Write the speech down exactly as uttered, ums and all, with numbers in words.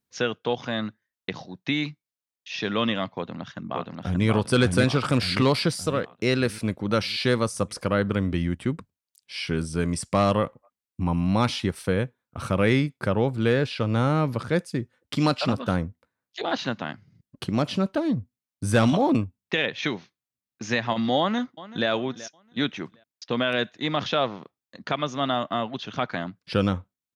לייצר תוכן איכותי, שלא נראה קודם לכן. אני רוצה לציין שיש לכם שלושה עשר אלף נקודה שבע סאבסקרייברים ביוטיוב, שזה מספר ממש יפה, אחרי קרוב לשנה וחצי, כמעט שנתיים. כמעט שנתיים. כמעט שנתיים. זה המון. תראה, שוב, זה המון לערוץ יוטיוב. זאת אומרת, אם עכשיו, כמה זמן הערוץ שלך קיים? שנה.